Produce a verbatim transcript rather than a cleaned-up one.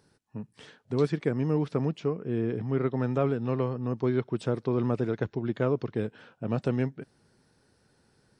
Debo decir que a mí me gusta mucho, eh, es muy recomendable. No, lo, no he podido escuchar todo el material que has publicado porque además también